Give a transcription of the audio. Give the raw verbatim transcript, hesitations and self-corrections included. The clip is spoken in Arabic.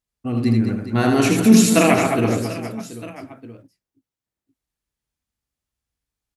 رونالدينيو ده ما, ما شفتوش الصراحه لحد دلوقتي.